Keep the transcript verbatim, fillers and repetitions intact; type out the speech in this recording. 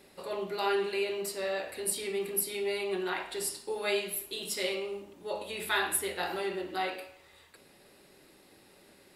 I've gone blindly into consuming, consuming and like just always eating what you fancy at that moment. Like